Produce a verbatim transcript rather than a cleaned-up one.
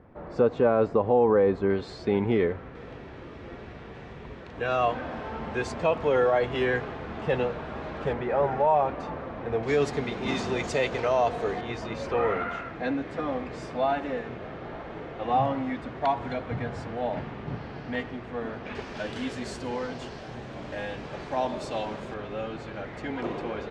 such as the hole raisers seen here. Now, this coupler right here can, uh, can be unlocked, and the wheels can be easily taken off for easy storage. And the tongues slide in, allowing you to prop it up against the wall, making for an easy storage and a problem solver for those who have too many toys.